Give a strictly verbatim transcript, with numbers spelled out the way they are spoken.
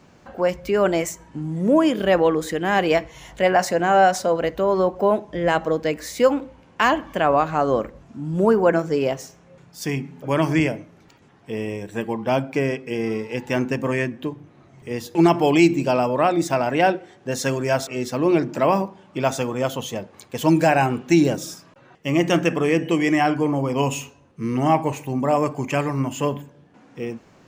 cuestiones muy revolucionarias relacionadas sobre todo con la protección al trabajador. Muy buenos días. Sí, buenos días. Eh, recordar que eh, este anteproyecto es una política laboral y salarial de seguridad y salud en el trabajo y la seguridad social, que son garantías. En este anteproyecto viene algo novedoso, no acostumbrado a escucharlos nosotros. Eh,